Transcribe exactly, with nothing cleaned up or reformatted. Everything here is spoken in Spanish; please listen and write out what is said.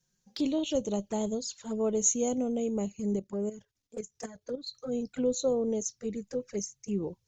Aquí los retratados favorecían una imagen de poder, estatus o incluso un espíritu festivo.